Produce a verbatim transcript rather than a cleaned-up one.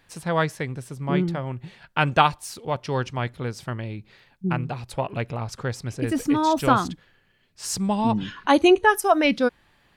This is how I sing. This is my mm. tone. And that's what George Michael is for me. Mm. And that's what like Last Christmas is. It's a small it's just song. Small. Mm. I think that's what made George